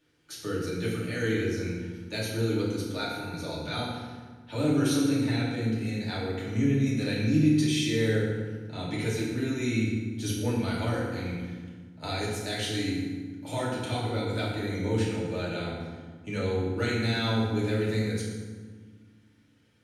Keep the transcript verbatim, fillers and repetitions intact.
experts in different areas, and that's really what this platform is all about. However, something happened in our community that I needed to share uh, because it really just warmed my heart, and uh, it's actually hard to talk about without getting emotional, but uh, you know, right now with everything that's